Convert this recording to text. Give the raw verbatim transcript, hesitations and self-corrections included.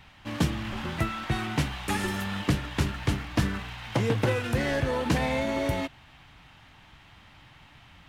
Give the little man